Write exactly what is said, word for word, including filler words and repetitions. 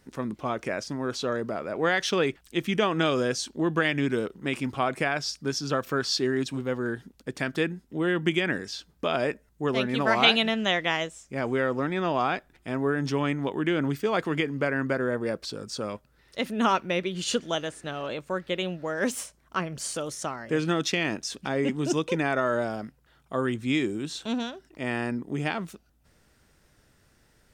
from the podcast, and we're sorry about that. We're actually, if you don't know this, we're brand new to making podcasts. This is our first series we've ever attempted. We're beginners, but we're Thank learning a lot. Thank you for hanging in there, guys. Yeah, we are learning a lot, and we're enjoying what we're doing. We feel like we're getting better and better every episode, so. If not, maybe you should let us know. If we're getting worse, I'm so sorry. There's no chance. I was looking at our um, our reviews, mm-hmm. and we have